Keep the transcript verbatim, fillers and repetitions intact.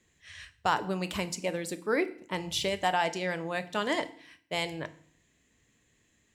But when we came together as a group and shared that idea and worked on it, then